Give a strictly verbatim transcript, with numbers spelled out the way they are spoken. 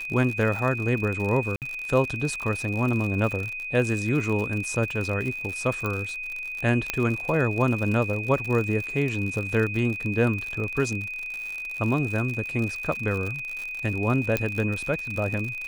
when their hard labors were over, fell to discoursing one among another, as is usual in such as are equal sufferers, and to inquire one of another what were the occasions of their being condemned to a prison. Among them the king's cupbearer, and one that had been respected by him,